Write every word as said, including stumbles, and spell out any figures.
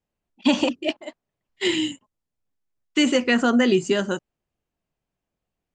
Sí, sí, es que son deliciosos.